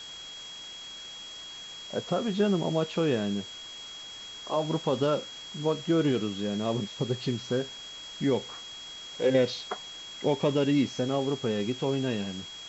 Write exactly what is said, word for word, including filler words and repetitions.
E tabii canım, amaç o yani. Avrupa'da bak görüyoruz yani, Avrupa'da kimse yok. Eğer o kadar iyiysen Avrupa'ya git oyna yani.